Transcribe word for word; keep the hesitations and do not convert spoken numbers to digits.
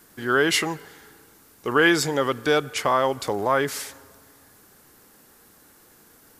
Transfiguration, the raising of a dead child to life,